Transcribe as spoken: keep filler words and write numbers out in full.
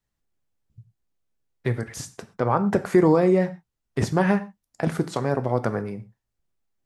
ايفرست. طب عندك في رواية اسمها ألف وتسعمية وأربعة وثمانين.